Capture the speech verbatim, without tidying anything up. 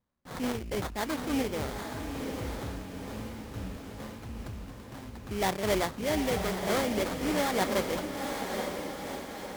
y Estados Unidos. La revelación le controló en destino a la protesta.